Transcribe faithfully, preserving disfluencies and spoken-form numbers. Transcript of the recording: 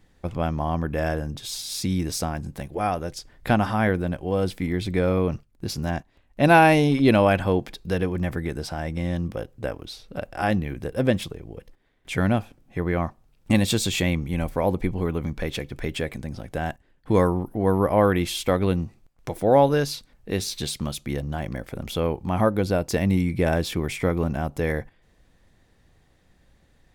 with my mom or dad and just see the signs and think, wow, that's kind of higher than it was a few years ago and this and that. And I, you know, I'd hoped that it would never get this high again, but that was, I knew that eventually it would. Sure enough, here we are. And it's just a shame, you know, for all the people who are living paycheck to paycheck and things like that, who are were already struggling before all this. It just must be a nightmare for them. So my heart goes out to any of you guys who are struggling out there.